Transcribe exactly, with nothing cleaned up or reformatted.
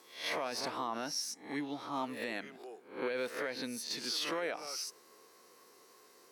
tries to harm us, we will harm them, whoever threatens to destroy us.